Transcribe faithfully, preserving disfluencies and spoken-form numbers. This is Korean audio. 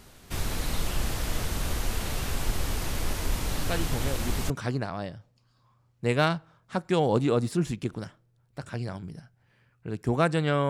까지 보면 이제 대충 각이 나와요. 내가 학교 어디 어디 쓸 수 있겠구나. 딱 각이 나옵니다. 그래서 교과 전형